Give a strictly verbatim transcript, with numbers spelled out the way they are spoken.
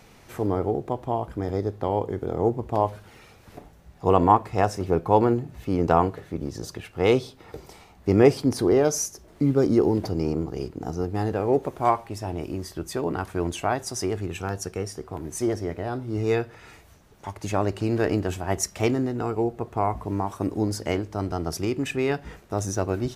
Vom Europapark. Wir reden hier über den Europapark. Roland Mack, herzlich willkommen. Vielen Dank für dieses Gespräch. Wir möchten zuerst über Ihr Unternehmen reden. Also ich meine, der Europapark ist eine Institution, auch für uns Schweizer. Sehr viele Schweizer Gäste kommen sehr, sehr gern hierher. Praktisch alle Kinder in der Schweiz kennen den Europapark und machen uns Eltern dann das Leben schwer. Das ist aber nicht